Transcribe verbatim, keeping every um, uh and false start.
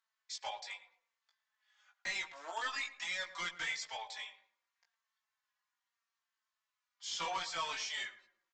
baseball team. A really damn good baseball team. So is L S U.